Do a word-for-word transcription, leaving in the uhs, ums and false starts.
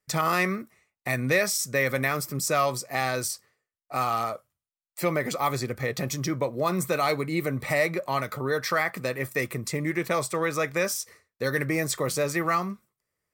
time and this, they have announced themselves as uh, filmmakers, obviously, to pay attention to, but ones that I would even peg on a career track that if they continue to tell stories like this, they're going to be in Scorsese realm.